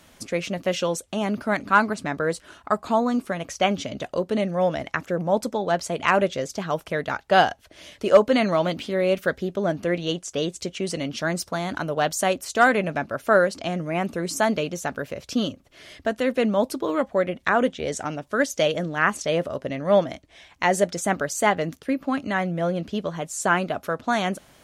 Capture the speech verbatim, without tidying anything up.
Administration officials and current Congress members are calling for an extension to open enrollment after multiple website outages to healthcare dot gov. The open enrollment period for people in thirty-eight states to choose an insurance plan on the website started November first and ran through Sunday, December fifteenth. But there have been multiple reported outages on the first day and last day of open enrollment. As of December seventh, three point nine million people had signed up for plans